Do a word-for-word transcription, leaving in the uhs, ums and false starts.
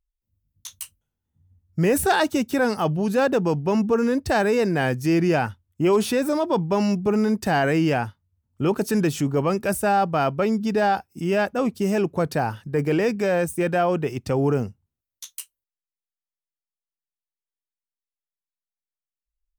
Me yasa ake kiran Abuja da babban birnin tarayyar Najeriya? Yaushe ya zama babban birnin tarayya? Lokacin da shugaban ƙasa Babangida ya ɗauki helkwata daga Legas ya dawo da ita wurin.